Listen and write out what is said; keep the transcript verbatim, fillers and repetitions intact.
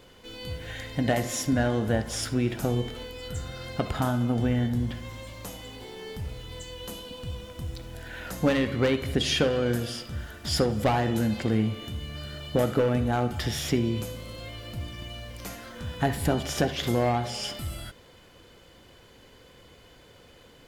and I smell that sweet hope upon the wind. When it raked the shores so violently while going out to sea, I felt such loss.